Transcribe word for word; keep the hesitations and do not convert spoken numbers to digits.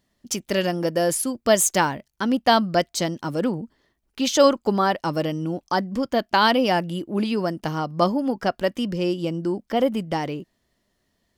ಚಿತ್ರರಂಗದ super star Amitabh Bachchan ಅವರು ಕಿಶೋರ್ ಕುಮಾರ್ ಅವರನ್ನು ಅದ್ಭುತ ತಾರೆಯಾಗಿ ಉಳಿಯುವಂತಹ ಬಹುಮುಖ ಪ್ರತಿಭೆ ಎಂದು ಕರೆದಿದ್ದಾರೆ.